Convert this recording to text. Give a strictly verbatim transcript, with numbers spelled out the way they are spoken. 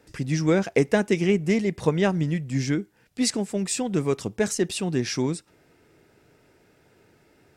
Le prix du joueur est intégré dès les premières minutes du jeu, puisqu'en fonction de votre perception des choses,